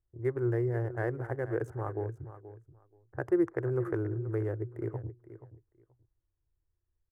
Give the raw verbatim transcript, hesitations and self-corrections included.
جيب اللي هي أقل حاجة باسم عجوز. هتلاقيه بيتكلم له في المية بكتير.